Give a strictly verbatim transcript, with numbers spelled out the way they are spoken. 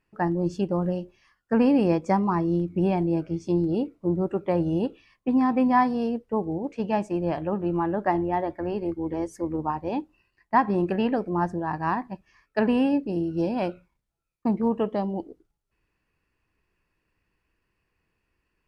ကန်တွင်ရှိတော်တဲ့ကလေးတွေရဲ့ကျန်းမာရေးဘေးရန်တွေကင်းရှင်းရေးဝင်မျိုးတိုးတက်ရေးပညာသင်ကြားရေးတို့ကိုထိခိုက်စေတဲ့အလုပ်တွေမှာလုပ်ကိုင်နေရတဲ့ကလေးတွေကိုလည်းဆိုလိုပါတယ်။ဒါပြင်ကလေးလုပ်သမားဆိုတာကကလေးတွေရဲ့ဖွံ့ဖြိုးတိုးတက်မှု